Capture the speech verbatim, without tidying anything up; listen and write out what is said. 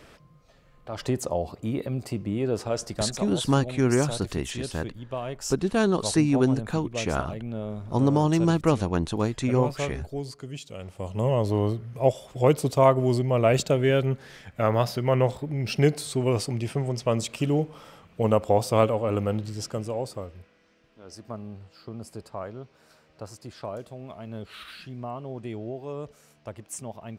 Da steht's auch, E M T B, das heißt die ganze Excuse my curiosity, she said, but did I not see you in the coach yard on the morning my brother went away to Yorkshire? Ja, du hast halt ein großes Gewicht einfach, ne? Also auch heutzutage, wo sie immer leichter werden, ähm, hast du immer noch einen Schnitt, sowas um die fünfundzwanzig Kilo, und da brauchst du halt auch Elemente, die das Ganze aushalten. Da sieht man ein schönes Detail. Das ist die Schaltung, eine Shimano Deore. Da gibt es noch ein